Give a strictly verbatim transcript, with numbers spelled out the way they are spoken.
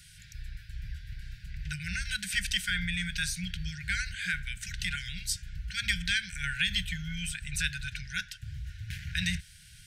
The one hundred fifty-five millimeter smoothbore gun have forty rounds, twenty of them are ready to use inside the turret, and it